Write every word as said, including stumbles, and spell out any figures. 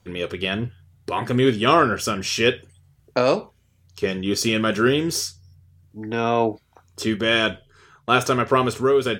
me up again. Bonking me with yarn or some shit. Oh? Can you see in my dreams? No. Too bad. Last time I promised Rose I'd